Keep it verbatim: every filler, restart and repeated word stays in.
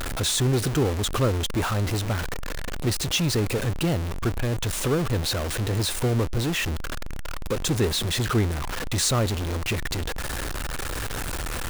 As soon as the door was closed behind his back, Mister Cheesacre again prepared to throw himself into his former position, but to this Missus Greenow decidedly objected.